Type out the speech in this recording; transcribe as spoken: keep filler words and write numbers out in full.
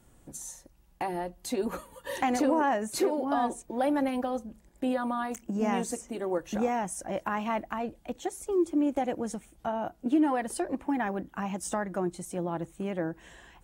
uh, to and to, it was to it was. Uh, Lehman Engel's B M I yes. Music Theater Workshop. Yes, I, I had. I it just seemed to me that it was a. Uh, you know, at a certain point, I would. I had started going to see a lot of theater.